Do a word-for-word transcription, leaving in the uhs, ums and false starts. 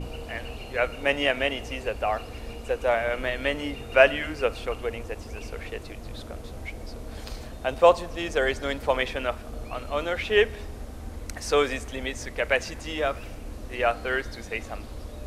And you have many amenities that are that are many values of your dwelling that is associated with this consumption. So, unfortunately, there is no information of, on ownership, so this limits the capacity of the authors to say something.